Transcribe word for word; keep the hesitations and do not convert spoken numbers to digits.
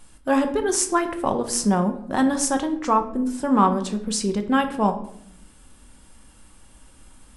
There had been a slight fall of snow, then a sudden drop in the thermometer preceded nightfall.